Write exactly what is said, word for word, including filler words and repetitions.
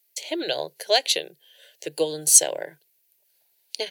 hymnal collection, The Golden Sower. Yeah,